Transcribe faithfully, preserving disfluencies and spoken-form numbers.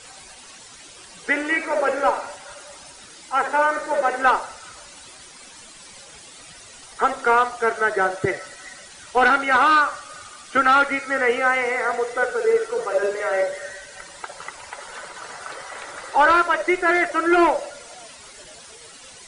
दिल्ली को बदला, असम को बदला। हम काम करना जानते हैं और हम यहां चुनाव जीतने नहीं आए हैं, हम उत्तर प्रदेश को बदलने आए हैं। और आप अच्छी तरह सुन लो,